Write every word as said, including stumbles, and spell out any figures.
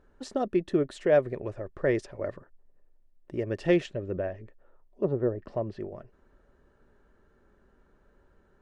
Let's not be too extravagant with our praise, however. The imitation of the bag was a very clumsy one.